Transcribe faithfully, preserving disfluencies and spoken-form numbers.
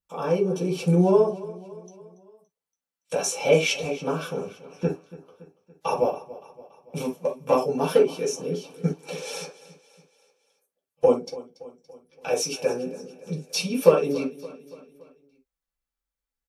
eigentlich nur das Hashtag machen. Aber warum mache ich es nicht? Und als ich dann tiefer in die